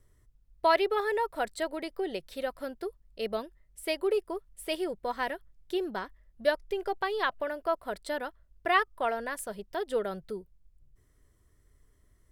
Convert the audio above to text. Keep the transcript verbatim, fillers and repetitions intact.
ପରିବହନ ଖର୍ଚ୍ଚଗୁଡ଼ିକୁ ଲେଖି ରଖନ୍ତୁ ଏବଂ ସେଗୁଡ଼ିକୁ ସେହି ଉପହାର କିମ୍ବା ବ୍ୟକ୍ତିଙ୍କ ପାଇଁ ଆପଣଙ୍କ ଖର୍ଚ୍ଚର ପ୍ରାକ୍‌କଳନା ସହିତ ଯୋଡ଼ନ୍ତୁ ।